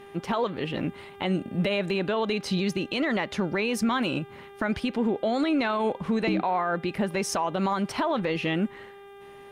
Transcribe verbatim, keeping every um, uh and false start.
television, and they have the ability to use the internet to raise money from people who only know who they are because they saw them on television.